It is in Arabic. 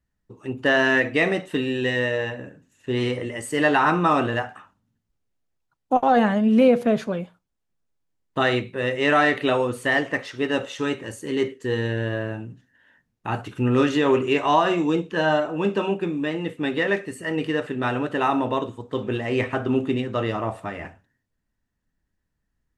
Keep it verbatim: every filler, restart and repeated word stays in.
انت جامد في ال في الأسئلة العامة ولا لأ؟ اه يعني ليا فيها شوية. طيب، آه، ايه رأيك لو سألتك شو كده في شوية أسئلة آه، على التكنولوجيا والاي اي، وانت وانت ممكن بما ان في مجالك تسألني كده في المعلومات العامة برضو في الطب اللي اي حد ممكن يقدر يعرفها يعني.